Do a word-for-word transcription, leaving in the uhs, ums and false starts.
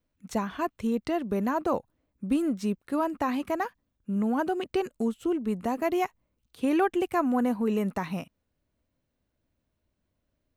ᱡᱟᱦᱟᱸ ᱛᱷᱤᱭᱮᱴᱟᱨ ᱵᱮᱱᱟᱣ ᱫᱚ ᱵᱤᱱ ᱡᱤᱵᱠᱟᱹᱣᱟᱱ ᱛᱟᱦᱮᱸ ᱠᱟᱱᱟ, ᱱᱚᱶᱟ ᱫᱚ ᱢᱤᱫᱴᱟᱝ ᱩᱥᱩᱞ ᱵᱤᱨᱫᱟᱹᱜᱟᱲ ᱨᱮᱭᱟᱜ ᱠᱷᱮᱞᱳᱰ ᱞᱮᱠᱟ ᱢᱚᱱᱮ ᱦᱩᱭ ᱞᱮᱱ ᱛᱟᱦᱮᱸ ᱾